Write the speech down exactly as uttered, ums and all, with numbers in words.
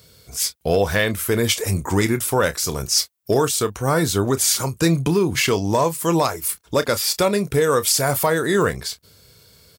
all hand-finished and graded for excellence. Or surprise her with something blue she'll love for life, like a stunning pair of sapphire earrings.